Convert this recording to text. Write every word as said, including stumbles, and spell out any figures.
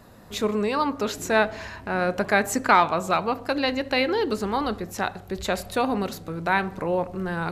чорнилом, тож це е, така цікава забавка для дітей. Ну і, безумовно, під, ця, під час цього ми розповідаємо про е,